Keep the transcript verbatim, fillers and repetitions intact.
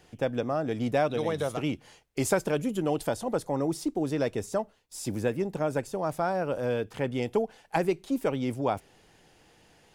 véritablement le leader de Loin l'industrie. Devant. Et ça se traduit d'une autre façon parce qu'on a aussi posé la question, si vous aviez une transaction à faire euh, très bientôt, avec qui feriez-vous affaire?